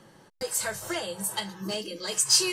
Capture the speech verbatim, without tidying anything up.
likes her friends and Megan likes cheer.